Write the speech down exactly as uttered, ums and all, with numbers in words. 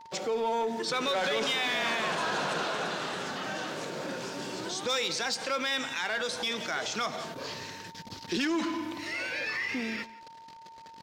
Samozřejmě. Stojí za stromem a radostně ukáž. No. Jú.